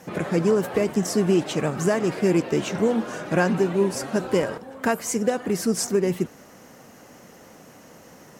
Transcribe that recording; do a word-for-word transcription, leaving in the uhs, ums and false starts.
Проходила в пятницу вечером в зале Heritage Room Rendezvous Hotel. Как всегда, присутствовали офицеры.